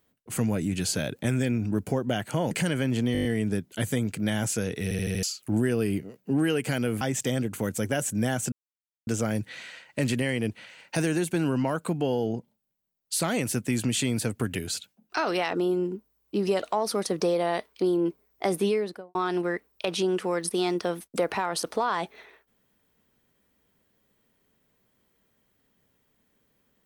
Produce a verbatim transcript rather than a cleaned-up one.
from what you just said, and then report back home. The kind of engineering that I think NASA is really, really kind of high standard for. It's like that's NASA design engineering. And Heather, there's been remarkable science that these machines have produced. Oh, yeah. I mean, you get all sorts of data. I mean, as the years go on, we're edging towards the end of their power supply.